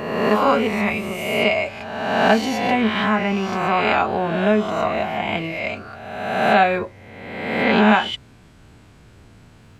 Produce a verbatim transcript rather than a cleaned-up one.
I just don't have any desire or no desire for anything. So, pretty much